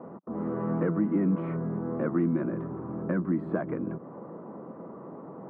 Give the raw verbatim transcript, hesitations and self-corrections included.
Every inch, every minute, every second.